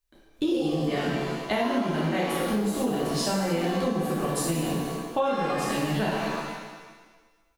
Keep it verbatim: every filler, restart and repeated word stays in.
I Indien, även om den lägsta domstolen tillkännager en dom för brottslingen, har brottslingen rätt.